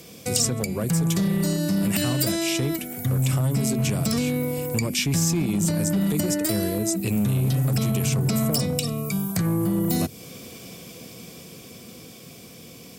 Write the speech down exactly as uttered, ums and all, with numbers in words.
as a civil rights attorney and how that shaped her time as a judge and what she sees as the biggest areas in need of judicial reform.